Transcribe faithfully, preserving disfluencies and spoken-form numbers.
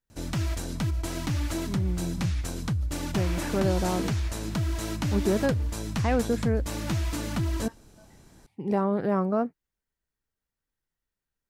嗯，对，你说的有道理。我觉得还有就是，嗯，两两个